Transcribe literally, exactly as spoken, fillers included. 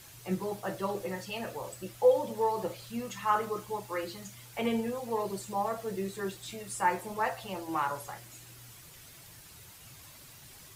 in both adult entertainment worlds. The old world of huge Hollywood corporations and a new world of smaller producers, tube sites, and webcam model sites.